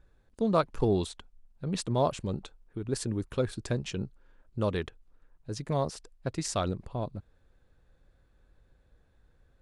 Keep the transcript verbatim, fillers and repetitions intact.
Thorndyke paused, and Mister Marchmont, who had listened with close attention, nodded as he glanced at his silent partner.